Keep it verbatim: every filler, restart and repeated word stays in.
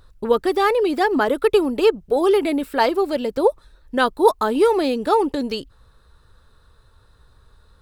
ఒకదాని మీద మరొకటి ఉండే బోలెడన్ని ఫ్లైఓవర్లతో నాకు అయోమయంగా ఉంటుంది.